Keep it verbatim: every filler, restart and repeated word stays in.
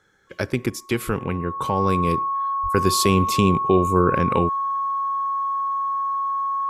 I think it's different when you're calling it for the same team over and over.